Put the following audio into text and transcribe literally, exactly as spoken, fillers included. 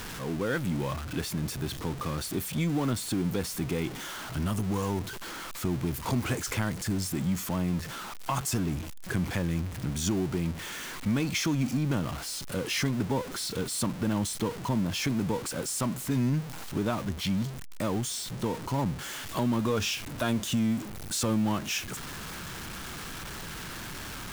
or wherever you are listening to this podcast, if you want us to investigate another world filled with complex characters that you find utterly compelling and absorbing, make sure you email us at shrinkthebox at something else dot com. That's shrinkthebox at something without the G else dot com. Oh my gosh, thank you so much.